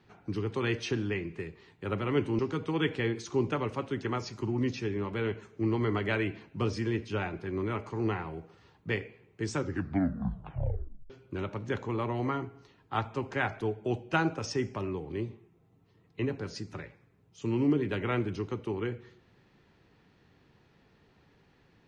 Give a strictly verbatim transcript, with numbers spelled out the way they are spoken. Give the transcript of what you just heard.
un giocatore eccellente, era veramente un giocatore che scontava il fatto di chiamarsi Krunic e di non avere un nome magari brasileggiante, non era Krunau. Beh, pensate che nella partita con la Roma ha toccato ottantasei palloni e ne ha persi tre. Sono numeri da grande giocatore.